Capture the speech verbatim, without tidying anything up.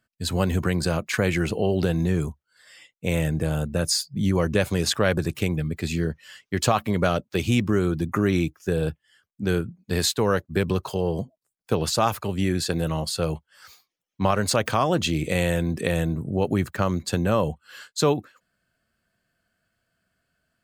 is one who brings out treasures old and new. And uh, that's, you are definitely a scribe of the kingdom, because you're you're talking about the Hebrew, the Greek, the the the historic, biblical, philosophical views, and then also modern psychology and and what we've come to know. So